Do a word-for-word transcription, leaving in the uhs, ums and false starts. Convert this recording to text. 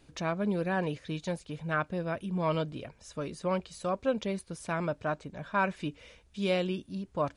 Učavanju ranih hrišćanskih napeva i monodija. Svoj zvonki sopran često sama prati na harfi, vijeli i portabilnoj